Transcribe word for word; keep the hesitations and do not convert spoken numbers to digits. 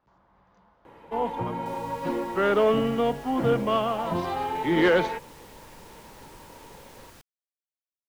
Pero no pude más y es